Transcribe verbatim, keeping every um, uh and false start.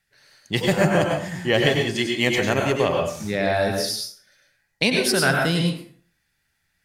Yeah, yeah. yeah. yeah. The answer none of the above. Yeah, it's Anderson. I think